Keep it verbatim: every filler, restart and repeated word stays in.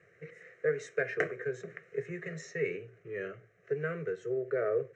It's very special because if you can see, yeah, the numbers all go